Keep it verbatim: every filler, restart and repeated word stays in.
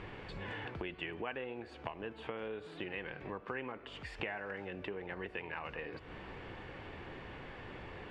We do weddings, bar mitzvahs, you name it. We're pretty much scattering and doing everything nowadays.